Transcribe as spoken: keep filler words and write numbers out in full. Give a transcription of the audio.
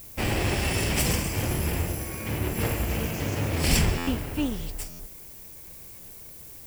Defeat.